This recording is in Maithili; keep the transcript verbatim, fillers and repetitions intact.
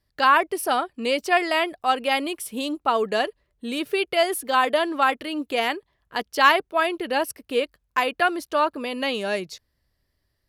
कार्टसँ नेचरलैंड ऑर्गेनिक्स हींग powder, leafy tales garden watering कैन आ चाय point rusk cake item stock मे नहि अछि।